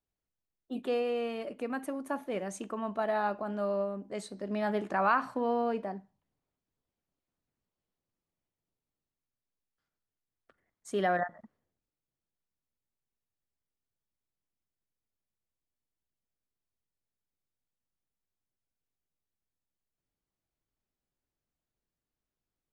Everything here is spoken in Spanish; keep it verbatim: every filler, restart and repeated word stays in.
¿Y qué, qué más te gusta hacer? Así como para cuando eso, terminas del trabajo y tal. Sí, la verdad.